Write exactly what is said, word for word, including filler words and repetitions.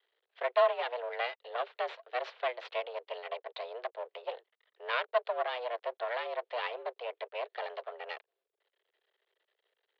பிரிட்டோரியாவில் உள்ள லோப்டஸ் வெஸ்ட்ஃபீல்ட் ஸ்டேடியத்தில் நடைபெற்ற இந்த போட்டியில் நாற்பத்தி ஓராயிரத்து தொள்ளாயிரத்து ஐம்பத்தி எட்டு பேர் கலந்து கொண்டனர்.